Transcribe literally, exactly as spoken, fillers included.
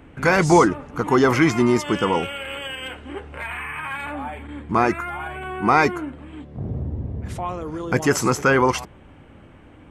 Какая боль, какой я в жизни не испытывал. Майк, Майк. Отец настаивал, что...